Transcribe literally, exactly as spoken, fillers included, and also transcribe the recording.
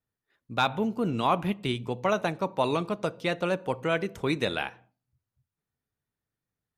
ବାବୁଙ୍କୁ ନ ଭେଟି ଗୋପାଳ ତାଙ୍କ ପଲଙ୍କ ତକିଆ ତଳେ ପଟୁଆଟି ଥୋଇଦେଲା ।